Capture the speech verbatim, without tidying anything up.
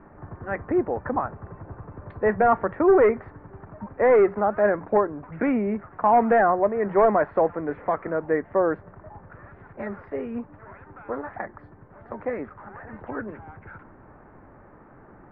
Like, people, come on. They've been off for two weeks. A, it's not that important. B, calm down. Let me enjoy myself in this fucking update first. And C, relax. It's okay. It's not that important.